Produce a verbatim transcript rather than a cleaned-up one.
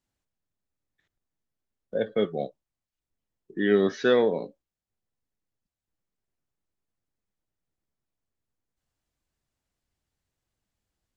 É, foi bom. E o seu.